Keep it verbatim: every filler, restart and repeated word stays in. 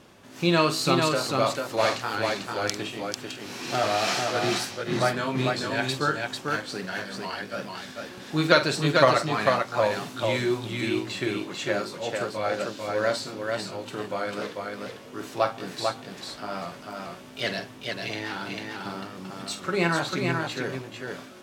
He knows some, he knows stuff, some about stuff fly tying, fly tying, fly fishing, fly fishing. Uh, uh, but, he's, but he's by no means, by no an, expert. an expert. Actually, not actually, mine, but mine, but we've got this new product, new product called U V two, which has ultraviolet fluorescent and ultraviolet violet reflectance uh, uh, in it. In it, and, and um, it's pretty interesting, pretty interesting new material.